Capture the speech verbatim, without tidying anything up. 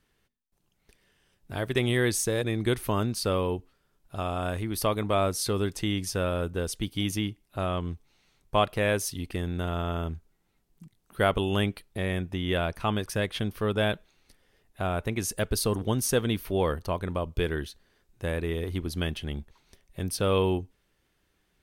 Now, everything here is said in good fun. So uh, he was talking about Sother Teague's uh, the Speakeasy um, podcast. You can uh, grab a link in the uh, comment section for that. Uh, I think it's episode one seventy-four, talking about bitters that uh, he was mentioning. And so